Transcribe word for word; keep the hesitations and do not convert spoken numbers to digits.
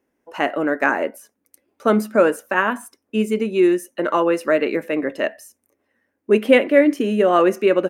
pet owner guides. Plums Pro is fast, easy to use, and always right at your fingertips. We can't guarantee you'll always be able to